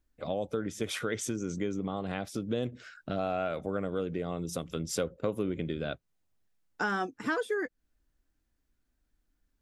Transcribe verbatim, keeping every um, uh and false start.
all thirty-six races as good as the mile and a half has been, uh, we're going to really be on to something. So hopefully we can do that. Um, how's your